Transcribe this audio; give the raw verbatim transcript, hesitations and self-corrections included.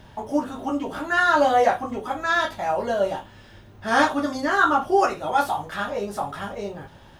คุณคือคุณอยู่ข้างหน้าเลยอ่ะคุณอยู่ข้างหน้าแถวเลยอ่ะฮะคุณจะมีหน้ามาพูดอีกเหรอว่าสองครั้งเองสองครั้งเองอ่ะ